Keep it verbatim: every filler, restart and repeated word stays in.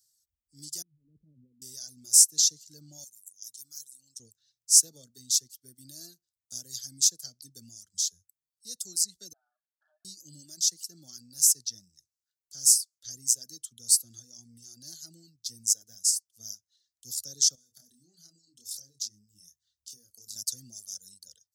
میگن حالت اولیه المسته شکل ماره و اگه مردی اون رو سه بار به این شکل ببینه برای همیشه تبدیل به مار میشه. یه توضیح بدم. پری عموما شکل مؤنث جنه. پس پریزاده تو داستان‌های عامیانه همون جن‌زده است و دختر شاه پریون همون دختر جنیه که قدرت‌های ماورایی داره.